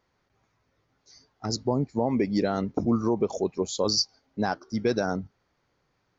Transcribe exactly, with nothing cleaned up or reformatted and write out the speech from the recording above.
از بانک وام بگیرن پول رو به خودروساز نقدی بدن